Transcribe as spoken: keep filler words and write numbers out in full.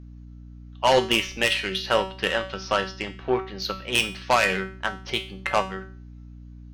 All these measures help to emphasize the importance of aimed fire and taking cover.